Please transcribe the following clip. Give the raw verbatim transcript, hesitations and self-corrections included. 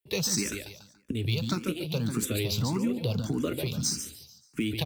Ni vet att det är för Sveriges Radio där poddar finns. Vi